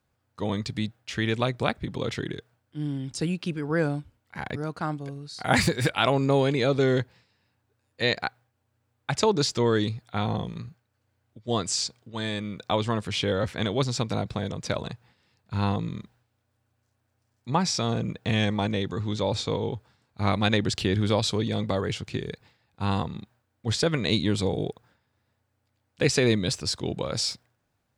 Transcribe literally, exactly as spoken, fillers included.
going to be treated like black people are treated. Mm, so you keep it real, I, real combos. I, I don't know any other. I, I told this story um, once when I was running for sheriff, and it wasn't something I planned on telling. Um, my son and my neighbor, who's also uh, my neighbor's kid, who's also a young biracial kid, um, were seven and eight years old. They say they missed the school bus.